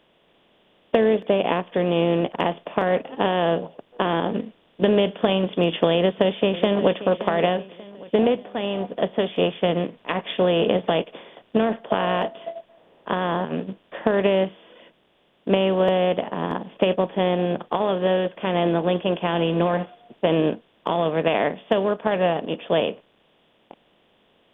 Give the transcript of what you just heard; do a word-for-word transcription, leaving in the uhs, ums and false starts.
Thursday afternoon as part of um, the Mid-Plains Mutual Aid Association, which we're part of. The Mid-Plains Association actually is like North Platte, um, Curtis, Maywood, uh, Stapleton, all of those kind of in the Lincoln County, North, and all over there. So we're part of that mutual aid.